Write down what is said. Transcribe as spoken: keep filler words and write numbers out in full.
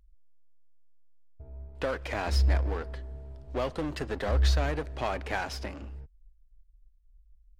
Darkcast Network. Welcome to the dark side of podcasting.